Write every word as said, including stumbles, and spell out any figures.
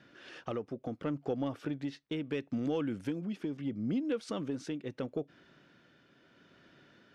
Alors pour comprendre comment Friedrich Ebert, mort le vingt-huit février mille neuf cent vingt-cinq, est encore